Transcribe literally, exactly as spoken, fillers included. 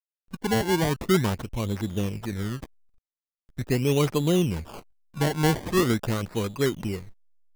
But don't rely too much upon his advantages. If anyone wants to learn this, that most surely counts for a great deal.